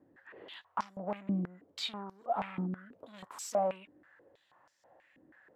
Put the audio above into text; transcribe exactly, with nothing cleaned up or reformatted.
um, women to, um, let's say,